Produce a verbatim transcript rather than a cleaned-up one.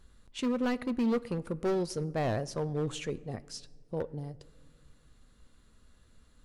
She would likely be looking for bulls and bears on Wall Street next, thought Ned.